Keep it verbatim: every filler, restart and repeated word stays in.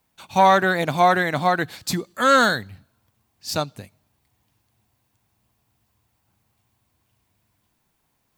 harder and harder and harder to earn something.